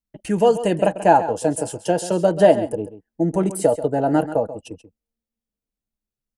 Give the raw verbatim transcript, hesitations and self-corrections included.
Più volte braccato senza successo da Gentry, un poliziotto della narcotici.